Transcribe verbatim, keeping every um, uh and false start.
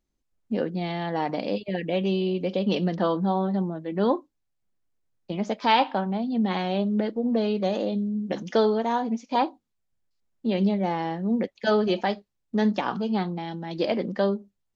Ví dụ nha là để để đi để trải nghiệm bình thường thôi xong rồi về nước thì nó sẽ khác, còn nếu như mà em đi- muốn đi để em định cư ở đó thì nó sẽ khác. Ví dụ như là muốn định cư thì phải nên chọn cái ngành nào mà dễ định cư.